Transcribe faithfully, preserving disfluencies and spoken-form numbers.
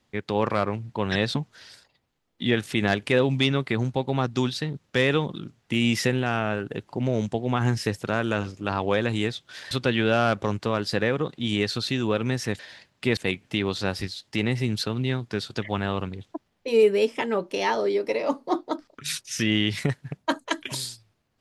que todo raro con eso. Y al final queda un vino que es un poco más dulce, pero dicen la, es como un poco más ancestral, las, las abuelas y eso. Eso te ayuda de pronto al cerebro y eso si duermes es que es efectivo. O sea, si tienes insomnio, te- eso te pone a dormir. Y deja noqueado, yo creo. Sí.